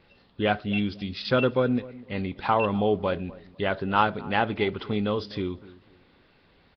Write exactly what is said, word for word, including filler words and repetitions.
You have to use the shutter button and the power and mode button. You have to nav navigate between those two